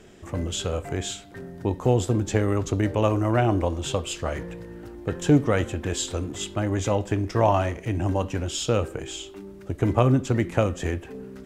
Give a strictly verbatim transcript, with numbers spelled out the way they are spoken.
from the surface will cause the material to be blown around on the substrate, but too great a distance may result in dry, inhomogeneous surface. The component to be coated